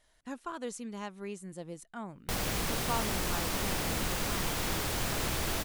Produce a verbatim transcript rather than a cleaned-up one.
Her father seemed to have reasons of his own for falling apart.